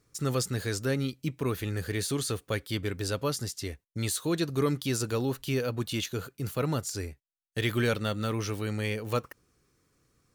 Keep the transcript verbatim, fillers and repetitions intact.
С новостных изданий и профильных ресурсов по кибербезопасности не сходят громкие заголовки об утечках информации, регулярно обнаруживаемые в открытых